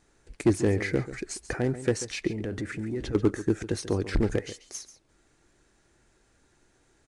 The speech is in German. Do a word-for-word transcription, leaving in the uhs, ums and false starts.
Gesellschaft ist kein feststehender definierter Begriff des deutschen Rechts.